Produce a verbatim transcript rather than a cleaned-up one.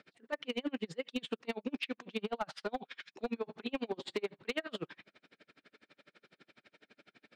Você está querendo dizer que isso tem algum tipo de relação com meu primo ser preso?